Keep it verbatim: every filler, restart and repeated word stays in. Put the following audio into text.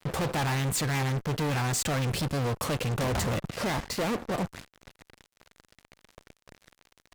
put that on Instagram and do it on a story and people will click and go to it. Correct, yeah. Well,